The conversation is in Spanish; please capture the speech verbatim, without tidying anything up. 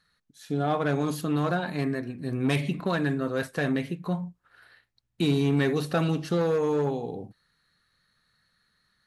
Ciudad Obregón, Sonora, en el, en México, en el noroeste de México. Y me gusta mucho